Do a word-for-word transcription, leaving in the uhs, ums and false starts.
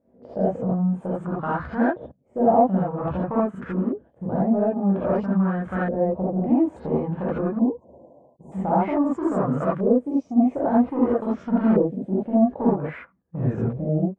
das uns dazu gebracht hat, diese Aufnahme noch hervorzutun. Zum einen wollten wir mit euch nochmal zwei, drei Krokodilstränen verdrücken. Es war schon was Besonderes, obwohl es sich nicht so anfühlt, als ob es schon durch ist. Es ist ganz komisch. Also,